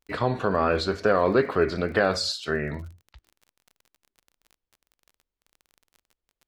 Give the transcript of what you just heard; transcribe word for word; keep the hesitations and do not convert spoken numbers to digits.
compromised if there are liquids in the gas stream.